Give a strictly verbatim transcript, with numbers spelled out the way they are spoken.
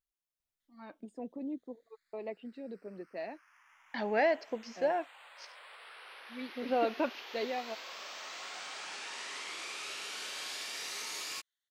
Ouais, ils sont connus pour euh, la culture de pommes de terre. Ah ouais, trop Euh, bizarre. oui, J'aurais pas pu. d'ailleurs,